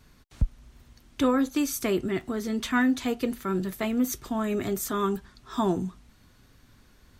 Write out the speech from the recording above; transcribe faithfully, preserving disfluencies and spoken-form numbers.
Dorothy's statement was in turn taken from the famous poem and song Home.